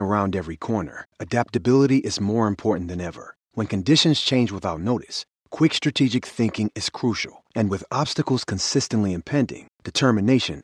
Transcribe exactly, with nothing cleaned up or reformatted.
around every corner, adaptability is more important than ever. When conditions change without notice, quick strategic thinking is crucial. And with obstacles consistently impending, determination